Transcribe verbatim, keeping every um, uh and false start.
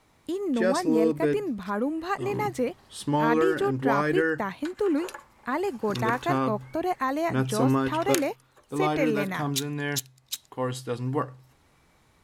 ᱤᱧ ᱱᱚᱣᱟ ᱧᱮᱞ ᱠᱟᱛᱮᱧ ᱵᱷᱟᱹᱲᱩᱢᱵᱷᱟᱜ ᱞᱮᱱᱟ ᱡᱮ ᱟᱹᱰᱤ ᱡᱳᱨ ᱴᱨᱟᱯᱷᱤᱠ ᱛᱟᱦᱮᱱ ᱛᱩᱞᱩᱡ ᱟᱞᱮ ᱜᱚᱴᱟ ᱟᱠᱟᱱ ᱚᱠᱛᱚ ᱨᱮ ᱟᱞᱮᱭᱟᱜ ᱡᱚᱥ ᱴᱷᱟᱶ ᱨᱮᱞᱮ ᱥᱮᱴᱮᱨ ᱞᱮᱱᱟ।